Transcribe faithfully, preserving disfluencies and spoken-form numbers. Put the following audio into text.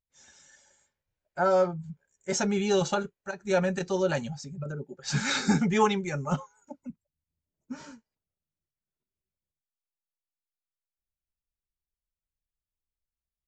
Uh, esa es mi vida usual prácticamente todo el año, así que no te preocupes. Vivo en invierno.